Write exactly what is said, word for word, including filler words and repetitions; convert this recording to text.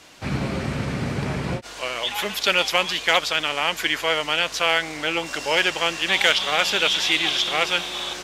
Um fünfzehn Uhr zwanzig gab es einen Alarm für die Feuerwehr Mannerzhagen, Meldung Gebäudebrand, Immeker Straße, das ist hier diese Straße.